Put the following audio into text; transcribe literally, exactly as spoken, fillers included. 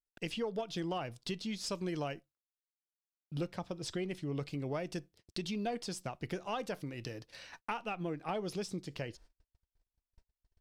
if you're watching live, did you suddenly like look up at the screen if you were looking away? Did did you notice that? Because I definitely did. At that moment, I was listening to Kate.